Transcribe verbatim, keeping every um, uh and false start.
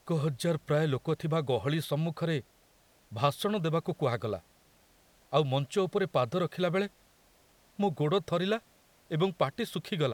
ଏକ ହଜାର ପ୍ରାୟ ଲୋକ ଥିବା ଗହଳି ସମ୍ମୁଖରେ ଭାଷଣ ଦେବାକୁ କୁହାଗଲା, ଆଉ ମଞ୍ଚ ଉପରେ ପାଦ ରଖିଲାବେଳେ ମୋ ଗୋଡ଼ ଥରିଲା ଏବଂ ପାଟି ଶୁଖିଗଲା।